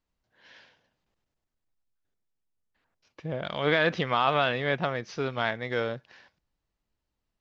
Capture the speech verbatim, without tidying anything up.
对，我感觉挺麻烦的，因为他每次买那个